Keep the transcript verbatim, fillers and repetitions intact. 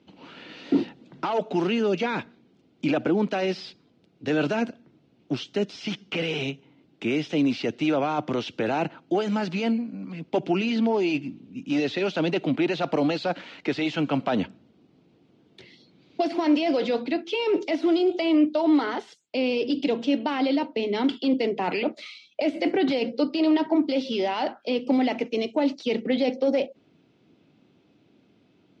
Ha ocurrido ya. Y la pregunta es, ¿de verdad usted sí cree que esta iniciativa va a prosperar, o es más bien populismo y, y deseos también de cumplir esa promesa que se hizo en campaña? Pues Juan Diego, yo creo que es un intento más eh, y creo que vale la pena intentarlo. Este proyecto tiene una complejidad eh, como la que tiene cualquier proyecto de